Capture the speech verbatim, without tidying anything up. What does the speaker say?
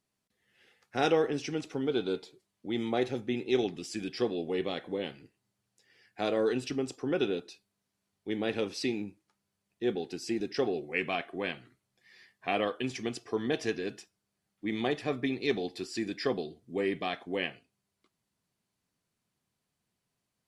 Had our instruments permitted it, we might have been able to see the trouble way back when. Had our instruments permitted it, we might have seen able to see the trouble way back when. Had our instruments permitted it, we might have been able to see the trouble way back when.